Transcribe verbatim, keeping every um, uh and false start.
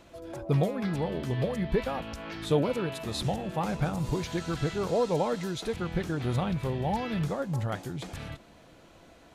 The more you roll, the more you pick up. So whether it's the small five pound push sticker picker or the larger sticker picker designed for lawn and garden tractors,